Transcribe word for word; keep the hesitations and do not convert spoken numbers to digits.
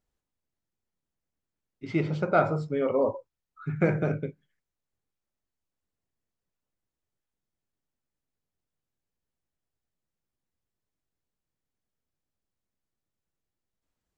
Y sí, esa está, esa es medio robot.